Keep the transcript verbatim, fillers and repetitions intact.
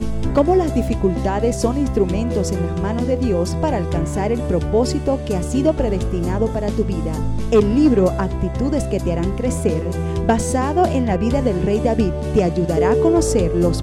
Cómo las dificultades son instrumentos en las manos de Dios para alcanzar el propósito que ha sido predestinado para tu vida. El libro Actitudes que te harán crecer, basado en la vida del rey David, te ayudará a conocer los